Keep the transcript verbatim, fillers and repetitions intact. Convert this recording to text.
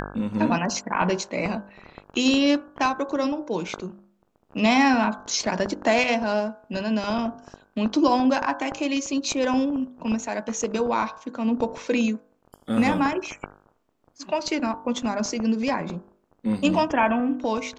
Tava Uhum. na estrada de terra e tava procurando um posto, né? A estrada de terra, nananã, muito longa, até que eles sentiram, começaram a perceber o ar ficando um pouco frio, né? Aham. Mas continu- continuaram seguindo viagem. Uhum. Encontraram um posto